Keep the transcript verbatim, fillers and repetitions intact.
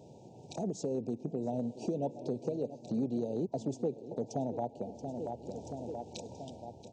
I would say there'd be people lined queuing up to kill you, the U D A. As we speak, they're trying to back you, trying to back you, trying to back you, trying to back you.